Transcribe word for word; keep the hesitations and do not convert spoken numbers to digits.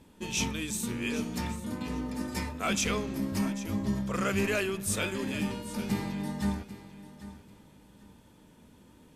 Вечный свет, на чем, на чем проверяются люди.